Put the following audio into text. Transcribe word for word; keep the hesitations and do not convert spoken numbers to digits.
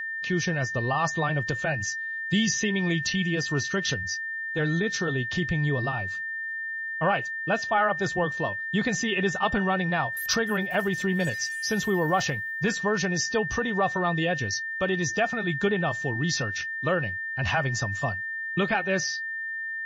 execution as the last line of defense. These seemingly tedious restrictions, they're literally keeping you alive. Alright, let's fire up this workflow. You can see it is up and running now, triggering every three minutes. Since we were rushing, this version is still pretty rough around the edges, but it is definitely good enough for research, learning, and having some fun. Look at this.